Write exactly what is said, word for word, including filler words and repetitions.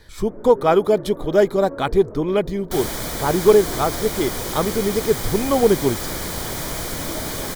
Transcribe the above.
সূক্ষ্ম কারুকার্য খোদাই করা কাঠের দোলনাটির উপর কারিগরের কাজ দেখে আমি তো নিজেকে ধন্য মনে করেছি।